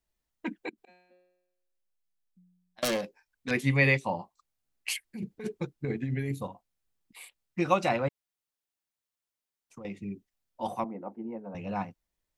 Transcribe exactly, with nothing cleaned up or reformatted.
เออโดยที่ไม่ได้ขอโดยที่ไม่ได้ขอคือเข้าใจว่าช่วยคือออกความเห็น opinion อะไรก็ได้